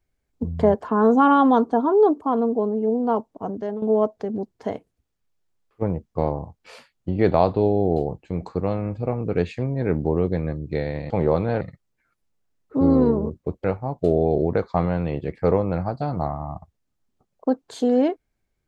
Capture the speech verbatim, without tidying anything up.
이렇게 음, 다른 사람한테 한눈 파는 거는 용납 안 되는 것 같아, 못해. 그러니까 이게 나도 좀 그런 사람들의 심리를 모르겠는 게 보통 연애를 음, 그 보트를 하고 오래 가면은 이제 결혼을 하잖아. 그치?